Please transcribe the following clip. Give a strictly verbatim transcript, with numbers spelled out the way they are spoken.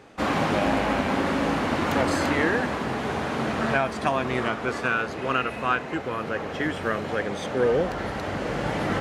Press here. Now it's telling me that this has one out of five coupons I can choose from, so I can scroll.